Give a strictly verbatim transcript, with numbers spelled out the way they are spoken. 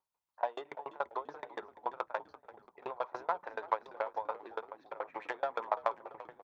Aí ele contra dois zagueiros, contra-ataque. Ele não vai fazer nada, ele vai segurar a bola, ele vai esperar o time chegar, vai matar o time chegar.